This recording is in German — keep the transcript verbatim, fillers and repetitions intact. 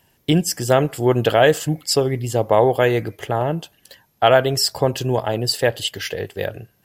Insgesamt wurden drei Flugzeuge dieser Baureihe geplant, allerdings konnte nur eines fertiggestellt werden.